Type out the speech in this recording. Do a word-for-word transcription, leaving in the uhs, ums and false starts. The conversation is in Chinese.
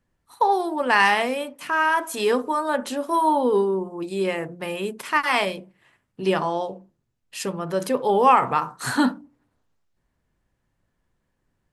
后来他结婚了之后也没太聊什么的，就偶尔吧。